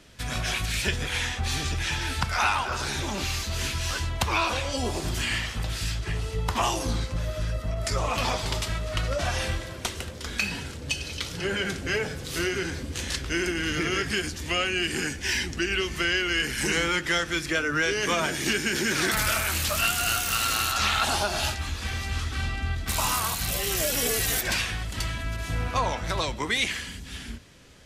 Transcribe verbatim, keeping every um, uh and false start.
Look, it's funny. Beetle Bailey. Yeah, the carpet's got a red butt. Oh, hello, Booby.